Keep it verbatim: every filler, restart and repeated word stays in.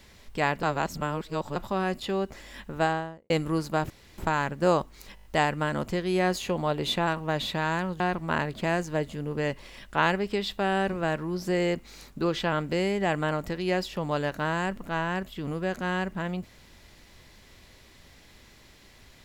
گردان و اسماعیل خواهد شد و امروز و فردا در مناطقی از شمال شرق و شرق، مرکز و جنوب غرب کشور و روز دوشنبه در مناطقی از شمال غرب، غرب، جنوب غرب، همین